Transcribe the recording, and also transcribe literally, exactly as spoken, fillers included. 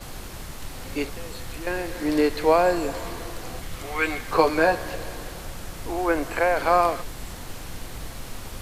Était-ce bien une étoile ou une comète ou une très rare